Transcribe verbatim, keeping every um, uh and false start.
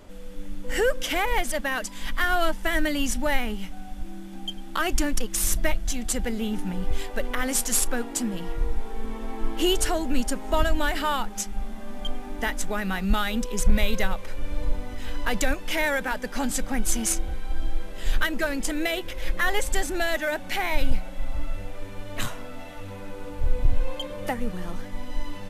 Who cares about our family's way? I don't expect you to believe me, but Alistair spoke to me. He told me to follow my heart. That's why my mind is made up. I don't care about the consequences. I'm going to make Alistair's murderer pay. Very well.